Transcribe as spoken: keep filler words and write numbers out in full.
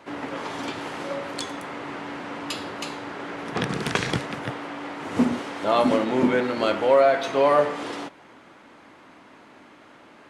Now I'm going to move into my borax door.